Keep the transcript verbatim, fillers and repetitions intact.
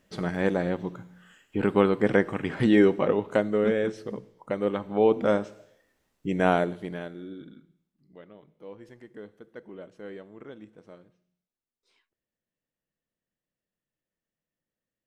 personajes de la época. Yo recuerdo que recorrí Valledupar buscando eso, buscando las botas y nada, al final, bueno, todos dicen que quedó espectacular, se veía muy realista, ¿sabes?